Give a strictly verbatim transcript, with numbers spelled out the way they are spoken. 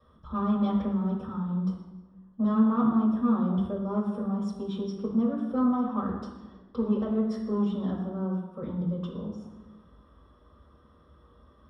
Pine after my kind. No, not my kind, for love for my species could never fill my heart to the utter exclusion of love for individuals.